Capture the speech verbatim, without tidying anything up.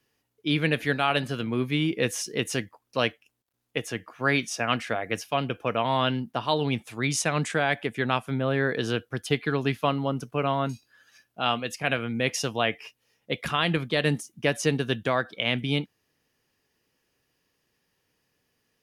even if you're not into the movie, it's it's a like it's a great soundtrack. It's fun to put on. The Halloween three soundtrack, if you're not familiar, is a particularly fun one to put on. Um, it's kind of a mix of like it kind of get in, gets into the dark ambient